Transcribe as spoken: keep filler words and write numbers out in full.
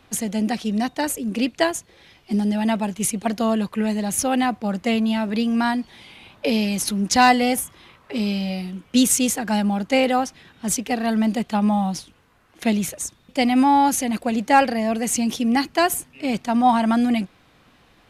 setenta gimnastas inscriptas, en donde van a participar todos los clubes de la zona, Porteña, Brinkman, eh, Sunchales, eh, Pisis, acá de Morteros, así que realmente estamos felices. Tenemos en Escuelita alrededor de cien gimnastas, eh, estamos armando un,